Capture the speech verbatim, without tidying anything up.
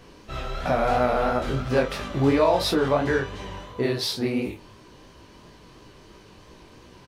uh, that we all serve under is the